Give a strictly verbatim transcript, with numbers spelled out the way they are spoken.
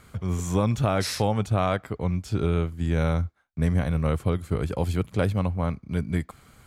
Sonntagvormittag und äh, wir nehmen hier eine neue Folge für euch auf. Ich würde gleich mal nochmal eine, eine